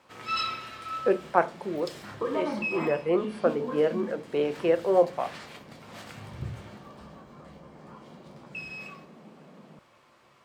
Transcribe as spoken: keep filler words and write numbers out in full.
It parkoer is yn de rin fan de jierren in pear kear oanpast.